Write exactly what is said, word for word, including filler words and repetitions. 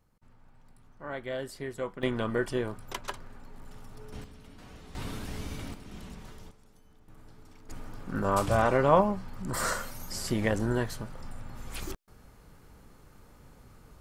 Alright guys, here's opening number two. Not bad at all. See you guys in the next one.